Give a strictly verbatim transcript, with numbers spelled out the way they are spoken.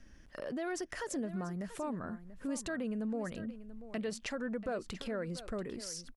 Uh, there is a cousin of mine, a farmer, who is starting in the morning and has chartered a boat to carry his produce.